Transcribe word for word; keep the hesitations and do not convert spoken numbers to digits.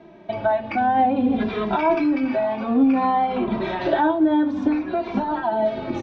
I fight, arguing back all night, but I'll never sacrifice.